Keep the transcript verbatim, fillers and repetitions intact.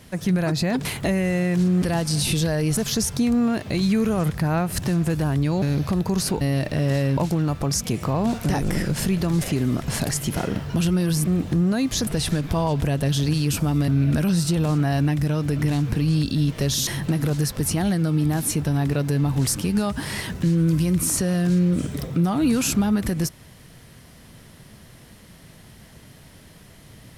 W takim razie zdradzić, że jest ze wszystkim jurorka w tym wydaniu konkursu e, e, ogólnopolskiego tak. Freedom Film Festival. Możemy już, z... no i jesteśmy po obradach jury, już mamy rozdzielone nagrody Grand Prix i też nagrody specjalne, nominacje do Nagrody Machulskiego, więc no już mamy te dyskusje.